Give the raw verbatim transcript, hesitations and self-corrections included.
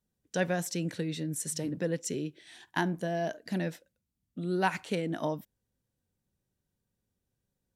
diversity, inclusion, sustainability, and the kind of lacking of